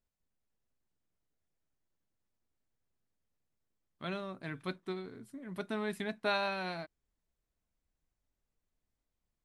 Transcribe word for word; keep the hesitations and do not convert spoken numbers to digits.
Bueno, en el puesto, sí, en el puesto número diecinueve está